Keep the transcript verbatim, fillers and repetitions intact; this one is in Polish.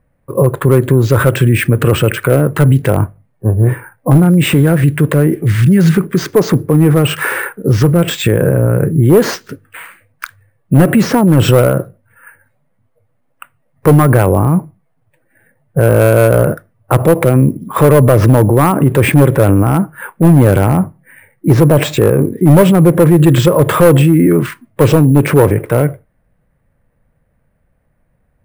o której tu zahaczyliśmy troszeczkę, Tabita. Mhm. Ona mi się jawi tutaj w niezwykły sposób, ponieważ zobaczcie, jest napisane, że pomagała, a potem choroba zmogła i to śmiertelna, umiera i zobaczcie, i można by powiedzieć, że odchodzi porządny człowiek, tak?